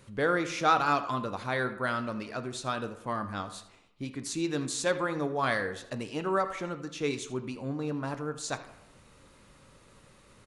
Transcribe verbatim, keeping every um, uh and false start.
Barry shot out onto the higher ground on the other side of the farmhouse. He could see them severing the wires, and the interruption of the chase would be only a matter of seconds.